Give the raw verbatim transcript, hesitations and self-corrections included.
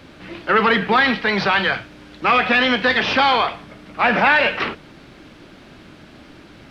Everybody blames things on you. Now I can't even take a shower. I've had it.